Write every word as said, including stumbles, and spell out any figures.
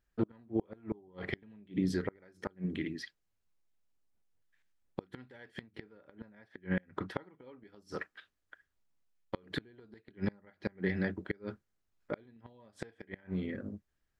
جنبه قال له كلمه انجليزي، الراجل عايز يتعلم انجليزي. قلت له انت قاعد فين كده؟ قال لي انا قاعد في اليونان. كنت فاكره في الاول بيهزر، فقلت له ايه اللي وداك اليونان، رايح تعمل ايه هناك وكده؟ فقال لي ان هو سافر يعني